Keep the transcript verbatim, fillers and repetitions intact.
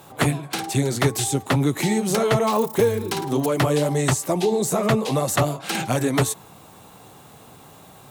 Кел, теңізге түсіп күнге күйіп загар алып кел. Дубай, Майами, Стамбулың саған ұнаса әдемі